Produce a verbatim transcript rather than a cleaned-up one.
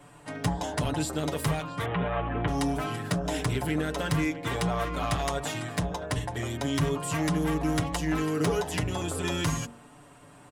Understand the fact that I love you. Every night and day, girl, I got you. Baby, don't you know, don't you know, don't you know, say